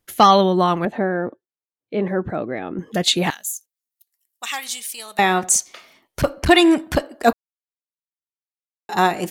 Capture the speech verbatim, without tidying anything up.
follow along with her in her program that she has. Well, how did you feel about put, putting, put, uh, if